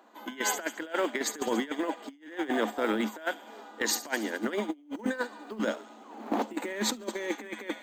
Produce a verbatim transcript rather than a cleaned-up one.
Y está claro que este gobierno quiere venezolanizar España. No hay ninguna duda. ¿Y qué es lo que cree que